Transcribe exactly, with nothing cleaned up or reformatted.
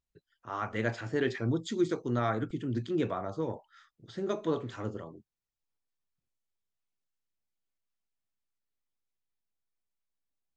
아, 내가 자세를 잘못 치고 있었구나. 이렇게 좀 느낀 게 많아서 생각보다 좀 다르더라고.